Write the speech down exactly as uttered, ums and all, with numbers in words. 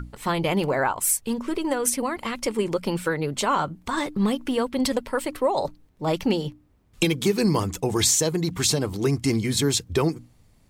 find anywhere else, including those who aren't actively looking for a new job, but might be open to the perfect role, like me. In a given month, over seventy percent of LinkedIn users don't